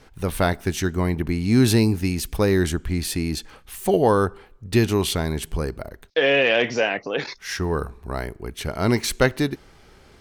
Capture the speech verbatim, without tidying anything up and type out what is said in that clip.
the fact that you're going to be using these players or P Cs for digital signage playback. Yeah, exactly. Sure, right, which uh, unexpected.